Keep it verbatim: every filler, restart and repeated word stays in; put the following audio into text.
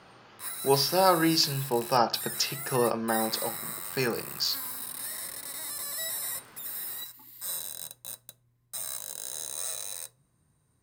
Was there a reason for that particular amount of feelings?